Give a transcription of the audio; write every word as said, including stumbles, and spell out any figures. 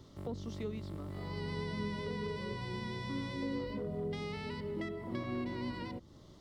el socialisme.